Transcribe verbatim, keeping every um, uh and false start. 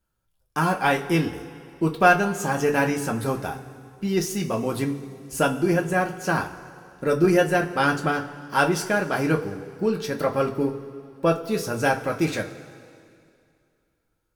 आरआइएलले उत्पादन साझेदारी सम्झौता पिएससी बमोजिम सन् दुई हजार चार र दुई हजार पाँचमा आविष्कार बाहिरको कुल क्षेत्रफलको पच्चिस हजार प्रतिशत